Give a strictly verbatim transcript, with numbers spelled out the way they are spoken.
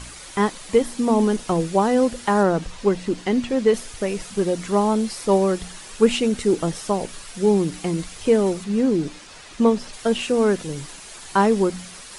At this moment a wild Arab were to enter this place with a drawn sword, wishing to assault, wound, and kill you, most assuredly I would